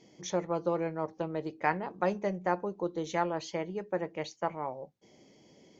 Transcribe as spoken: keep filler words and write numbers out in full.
conservadora nord-americana va intentar boicotejar la sèrie per aquesta raó.